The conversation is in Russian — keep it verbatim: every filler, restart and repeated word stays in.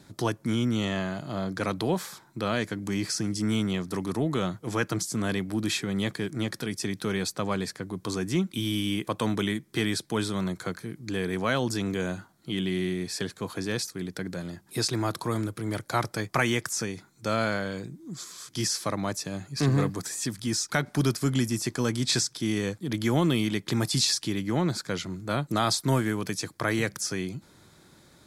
уплотнение э, городов, да, и как бы их соединение в друг друга. В этом сценарии будущего нек- некоторые территории оставались как бы позади, и потом были переиспользованы как для ревайлдинга или сельского хозяйства или так далее. Если мы откроем, например, карты проекций, да, в гис-формате, если угу. вы работаете в гис, как будут выглядеть экологические регионы или климатические регионы, скажем, да, на основе вот этих проекций